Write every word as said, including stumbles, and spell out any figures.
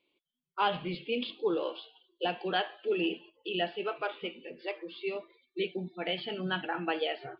Els distints colors, l'acurat polit i la seva perfecta execució li confereixen una gran bellesa.